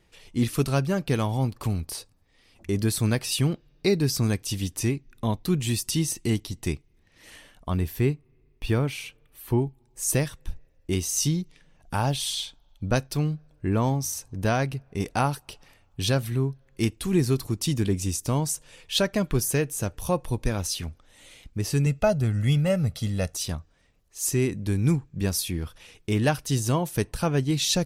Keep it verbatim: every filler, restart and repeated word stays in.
Il faudra bien qu'elle en rende compte, et de son action et de son activité en toute justice et équité. En effet, pioche, faux, serpe, et scie, hache, bâton, lance, dague et arc, javelot et tous les autres outils de l'existence, chacun possède sa propre opération. Mais ce n'est pas de lui-même qu'il la tient, c'est de nous, bien sûr, et l'artisan fait travailler chacun